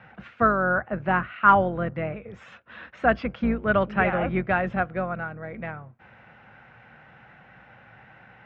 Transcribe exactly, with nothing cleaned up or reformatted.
for the holidays. Such a cute little title yes. you guys have going on right now.